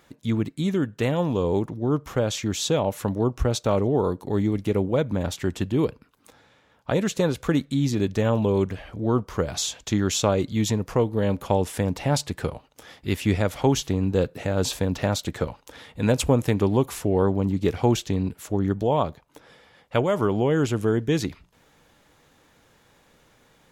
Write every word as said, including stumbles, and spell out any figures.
you would either download WordPress yourself from WordPress dot org or you would get a webmaster to do it. I understand it's pretty easy to download WordPress to your site using a program called Fantastico, if you have hosting that has Fantastico. And that's one thing to look for when you get hosting for your blog. However, lawyers are very busy.